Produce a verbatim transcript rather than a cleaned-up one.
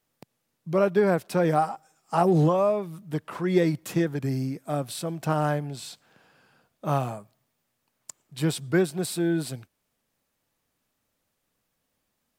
But I do have to tell you, I, I love the creativity of sometimes uh, just businesses and